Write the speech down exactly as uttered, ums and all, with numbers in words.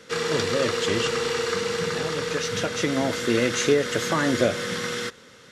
Oh, there it is. Now we're just touching off the edge here to find the